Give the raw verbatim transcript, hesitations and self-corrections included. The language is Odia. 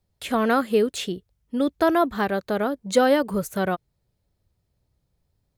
କ୍ଷଣ ହେଉଛି ନୂତନ ଭାରତର ଜୟଘୋଷର ।